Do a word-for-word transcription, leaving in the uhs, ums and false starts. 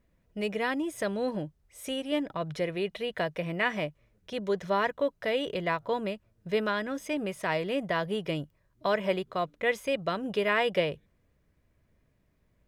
निगरानी समूह, Syrian observatory का कहना है, कि बुधवार को कई इलाकों में, विमानों से मिसाइलें दाग़ी गईं, और हेलीकॉप्टर से बम गिराए गए.